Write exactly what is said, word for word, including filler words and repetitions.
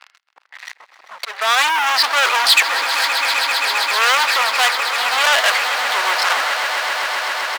Divine musical instruments in the world's encyclopedia of Hinduism.